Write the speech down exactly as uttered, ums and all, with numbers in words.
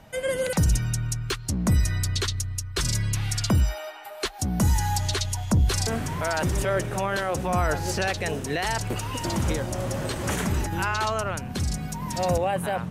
We're at the third corner of our second lap. Here. Aaron. Oh, what's up?